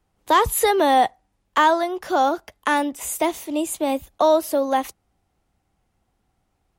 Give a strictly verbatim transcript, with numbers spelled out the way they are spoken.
That summer, Alan Cook and Stephanie Smith also left